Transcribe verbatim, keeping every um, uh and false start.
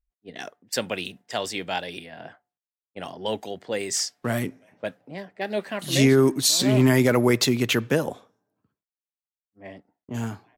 you know, somebody tells you about a, uh, you know, a local place. Right. But yeah, got no confirmation. You, so, you know, you got to wait till you get your bill. Right. Yeah.